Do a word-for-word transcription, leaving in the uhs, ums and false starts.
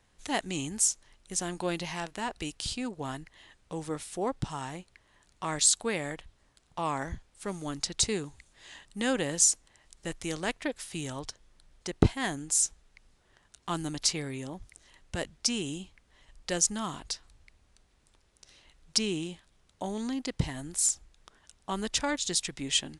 That means is I'm going to have that be q one over four pi r squared r from one to two. Notice that the electric field depends on the material, but D does not. D only depends on the charge distribution.